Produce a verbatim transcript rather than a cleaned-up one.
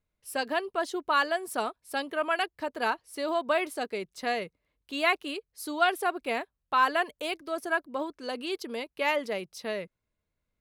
सघन पशुपालनसँ सङ्क्रमणक खतरा सेहो बढ़ि सकैत छै किएकी सुअरसबकेँ पालन एक दोसरक बहुत लगीचमे कयल जाइत छै।